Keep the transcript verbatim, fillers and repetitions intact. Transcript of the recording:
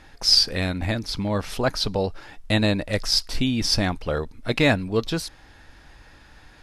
and hence more flexible N N X T sampler. Again, we'll just